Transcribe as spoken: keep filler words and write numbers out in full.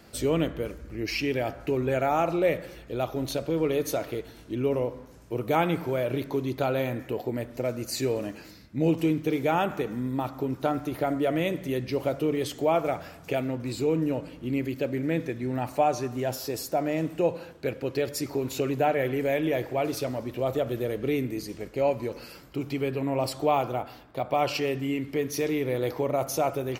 per riuscire a tollerarle, e la consapevolezza che il loro organico è ricco di talento come tradizione, molto intrigante ma con tanti cambiamenti, e giocatori e squadra che hanno bisogno inevitabilmente di una fase di assestamento per potersi consolidare ai livelli ai quali siamo abituati a vedere Brindisi, perché ovvio tutti vedono la squadra capace di impensierire le corazzate del